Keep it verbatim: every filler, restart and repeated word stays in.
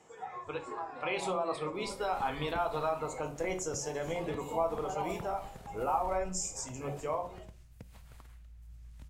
Pre preso dalla sprovvista, ammirato da tanta scaltrezza e seriamente preoccupato per la sua vita, Lawrence si ginocchiò